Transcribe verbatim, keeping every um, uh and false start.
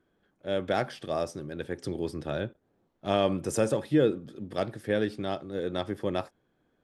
äh, Bergstraßen im Endeffekt zum großen Teil. Ähm, das heißt auch hier brandgefährlich na, nach wie vor nachts